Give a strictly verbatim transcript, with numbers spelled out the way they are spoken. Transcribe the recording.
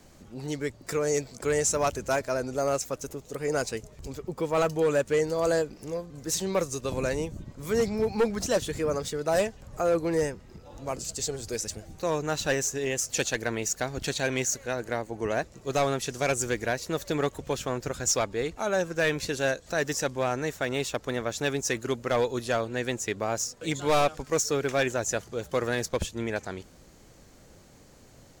Niby krojenie, krojenie sałaty, tak, ale dla nas facetów trochę inaczej. U Kowala było lepiej, no ale no, jesteśmy bardzo zadowoleni. Wynik mógł być lepszy, chyba nam się wydaje, ale ogólnie bardzo się cieszymy, że tu jesteśmy. To nasza jest, jest trzecia gra miejska, trzecia miejska gra w ogóle. Udało nam się dwa razy wygrać, no w tym roku poszło nam trochę słabiej, ale wydaje mi się, że ta edycja była najfajniejsza, ponieważ najwięcej grup brało udział, najwięcej baz i była po prostu rywalizacja w, w porównaniu z poprzednimi latami.